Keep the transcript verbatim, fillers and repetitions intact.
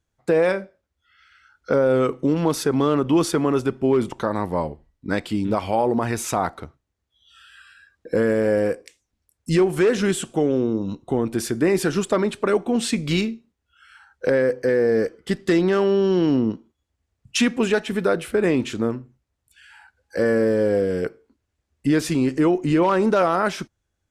até uh, uma semana, duas semanas depois do carnaval, né? Que ainda rola uma ressaca. É, e eu vejo isso com, com antecedência justamente para eu conseguir é, é, que tenham tipos de atividade diferentes, né? É, e assim, eu, e eu ainda acho